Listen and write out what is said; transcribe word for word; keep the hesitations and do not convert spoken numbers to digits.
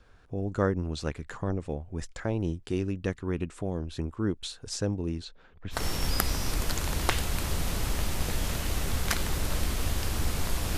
The whole garden was like a carnival, with tiny, gaily decorated forms in groups, assemblies.